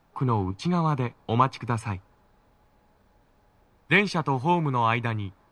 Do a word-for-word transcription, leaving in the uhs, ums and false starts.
区の内側でお待ちください。電車とホームの間に